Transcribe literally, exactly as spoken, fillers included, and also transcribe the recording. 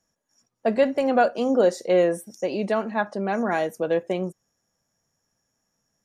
A good thing about English is that you don't have to memorize whether things